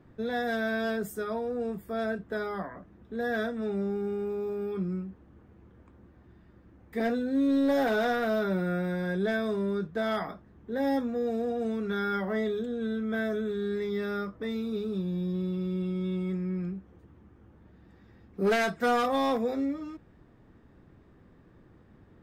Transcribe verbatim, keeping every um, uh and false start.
لا سوف تعلمون كلا لو تعلمون علم اليقين لترون